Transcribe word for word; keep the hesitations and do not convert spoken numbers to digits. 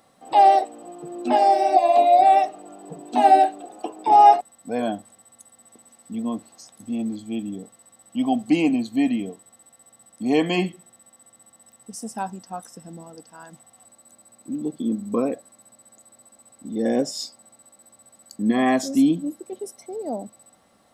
Later, you're gonna be in this video. You're gonna be in this video. You hear me? This is how he talks to him all the time. You look at your butt. Yes. Nasty. Let's look at his tail.